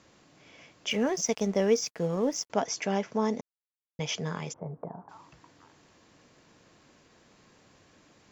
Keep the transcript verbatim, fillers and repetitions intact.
Jurong Secondary School, Sports Drive one and National Eye Centre.